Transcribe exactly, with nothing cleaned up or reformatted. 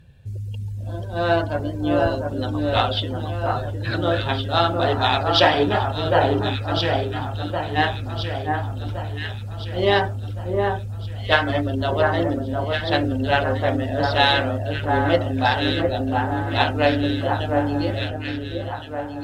thành nên nhờ là một đạo sinh một đạo nói thằng đó bậy bạ phải dạy nó phải dạy nó phải dạy nó phải dạy nó phải dạy nó thấy nha thấy nha cha mẹ mình đâu có thấy mình đâu có sanh mình ra rồi cha mẹ ở xa rồi ở mấy thằng bạn làm bạn bạn ra những cái